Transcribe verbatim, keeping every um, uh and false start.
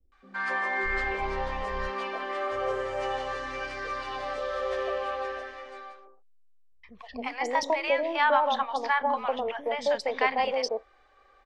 En esta experiencia vamos a mostrar cómo los procesos de carga y de